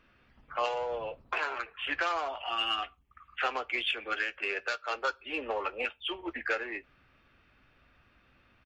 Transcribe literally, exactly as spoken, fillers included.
어 지다 아 사마 게치모레데 다 간다 디노랑에 수디가리